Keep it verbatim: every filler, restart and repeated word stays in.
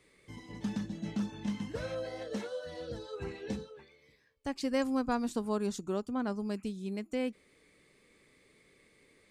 Ταξιδεύουμε, πάμε στο βόρειο συγκρότημα να δούμε τι γίνεται.